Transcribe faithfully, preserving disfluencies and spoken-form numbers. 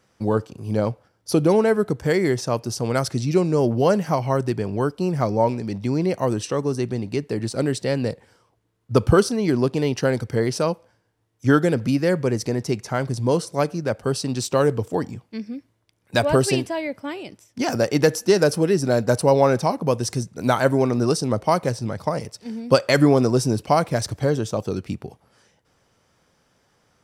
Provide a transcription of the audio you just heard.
working, you know? So don't ever compare yourself to someone else because you don't know, one, how hard they've been working, how long they've been doing it, or the struggles they've been to get there. Just understand that the person that you're looking at and trying to compare yourself, you're going to be there, but it's going to take time because most likely that person just started before you. Mm-hmm. That well, person. That's what you tell your clients. Yeah, that, that's yeah, that's what it is. And I, that's why I want to talk about this because not everyone that listens to my podcast is my clients, mm-hmm. but everyone that listens to this podcast compares themselves to other people.